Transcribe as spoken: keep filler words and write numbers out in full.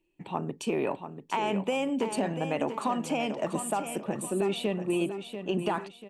upon material, upon material and then determine and the metal content of a subsequent solution with induction